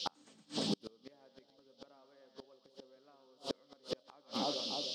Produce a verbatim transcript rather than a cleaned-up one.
gudoomiyaha degmada Baraawe ee gobolka Shabeellaha Hoose Cumar Sheekh Cabdi